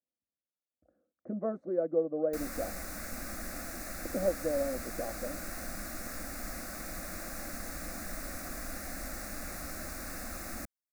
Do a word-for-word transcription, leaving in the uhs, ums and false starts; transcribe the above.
Conversely, I go to the Raiders side. What the hell's going on with this offense?